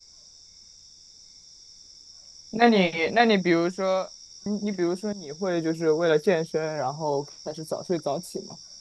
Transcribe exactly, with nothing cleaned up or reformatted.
那你，那你比如说，你你比如说，你会就是为了健身，然后开始早睡早起吗？